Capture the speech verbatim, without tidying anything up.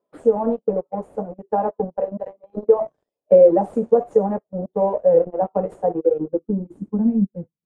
che lo possano aiutare a comprendere meglio eh, la situazione appunto eh, nella quale sta vivendo. Quindi sicuramente